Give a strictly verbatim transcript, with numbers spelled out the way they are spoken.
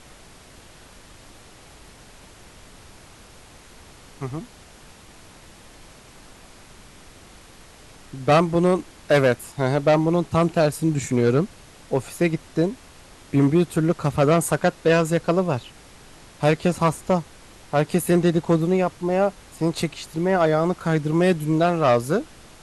Hı hı. Ben bunun evet, hı hı, ben bunun tam tersini düşünüyorum. Ofise gittin, bin bir türlü kafadan sakat beyaz yakalı var. Herkes hasta. Herkes senin dedikodunu yapmaya, seni çekiştirmeye, ayağını kaydırmaya dünden razı.